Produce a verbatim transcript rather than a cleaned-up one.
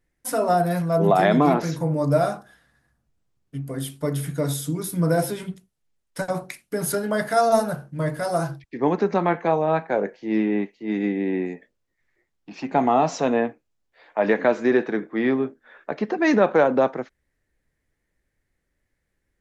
Passa lá, né? Lá não Lá tem é ninguém para massa. incomodar. A gente pode, pode ficar susto. Uma dessas a gente tá pensando em marcar lá, né? Marcar lá. E vamos tentar marcar lá, cara, que, que, que fica massa, né? Ali a casa dele é tranquilo. Aqui também dá pra, dá pra